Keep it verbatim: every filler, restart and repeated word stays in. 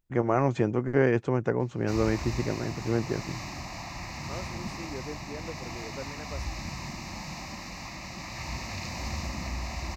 Que, mano, siento que esto me está consumiendo a mí físicamente, ¿sí me entiendes? No, sí, sí, yo te entiendo porque yo también he pasado.